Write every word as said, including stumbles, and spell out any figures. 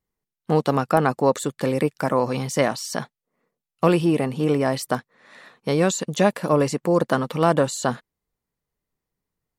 Muutama kana kuopsutteli rikkaruohojen seassa. Oli hiiren hiljaista, ja jos Jack olisi puurtanut ladossa,